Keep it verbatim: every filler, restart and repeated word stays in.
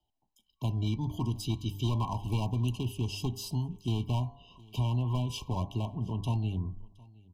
Daneben produziert die Firma auch Werbemittel für Schützen, Jäger, Karnevalssportler und Unternehmen.